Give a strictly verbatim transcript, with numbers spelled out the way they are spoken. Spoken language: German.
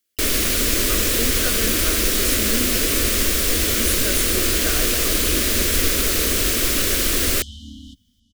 unteren Rand des Mundes ist das Frontalauge.